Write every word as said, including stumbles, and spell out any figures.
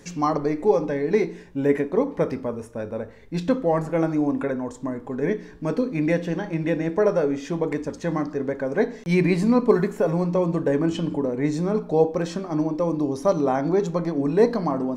ಮಾಡಬೇಕು ಅಂತ ಹೇಳಿ ಲೇಖಕರು ಪ್ರತಿಪಾದಿಸ್ತಾ ಇದ್ದಾರೆ. ಇಷ್ಟು ಪಾಯಿಂಟ್ಸ್ಗಳನ್ನ ನೀವು ಒಂದು ಕಡೆ ನೋಟ್ಸ್ ಮಾಡಿಕೊಂಡಿರಿ. ಮತ್ತು ಇಂಡಿಯಾ ಚೈನಾ ಇಂಡಿಯಾ ನೇಪಾಳದ ಇಶ್ಯೂ ಬಗ್ಗೆ ಚರ್ಚೆ ಮಾಡ್ತಿರ್ಬೇಕಾದ್ರೆ ಈ ರೀಜನಲ್ ಪೊಲಿಟಿಕ್ಸ್ ಅನ್ನುವಂಥ ಒಂದು ಡೈಮೆನ್ಷನ್ ಕೂಡ ರೀಜನಲ್ ಕೋಆಪರೇಷನ್ ಅನ್ನುವಂಥ ಒಂದು ಹೊಸ ಲ್ಯಾಂಗ್ವೇಜ್ ಬಗ್ಗೆ ಉಲ್ಲೇಖ ಮಾಡುವಂಥ